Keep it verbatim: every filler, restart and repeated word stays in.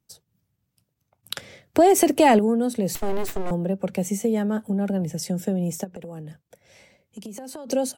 Puede ser que a algunos les suene su nombre porque así se llama una organización feminista peruana. Y quizás otros